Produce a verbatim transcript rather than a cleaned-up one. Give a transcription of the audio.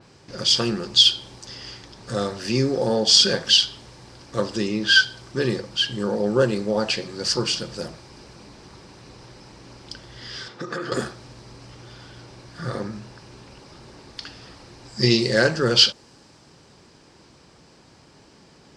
assignments. Uh, view all six of these videos. You're already watching the first of them. um, the address